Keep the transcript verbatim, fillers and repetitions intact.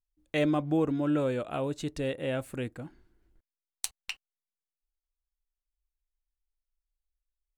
e mabor moloyo aoche te e Afrika.